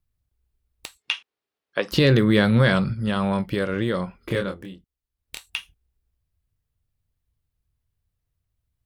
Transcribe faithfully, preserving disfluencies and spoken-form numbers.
Achiel ewi ang'wen nyang'o piero ariyo kelo abich.